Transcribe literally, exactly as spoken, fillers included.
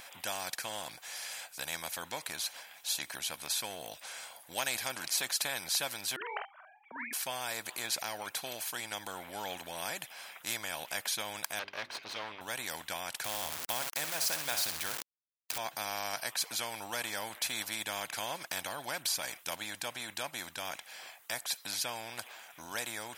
dot com. The name of her book is Seekers of the Soul. one eight hundred six one zero seven zero five is our toll-free number worldwide. Email xzone at x zone radio dot com. On M S N Messenger, uh, x zone radio t v dot com, and our website, w w w dot x zone radio